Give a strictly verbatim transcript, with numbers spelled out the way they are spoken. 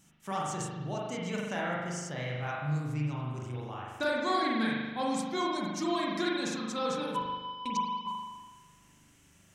Francis, what did your therapist say about moving on with your life? They ruined me! I was filled with joy and goodness until I was little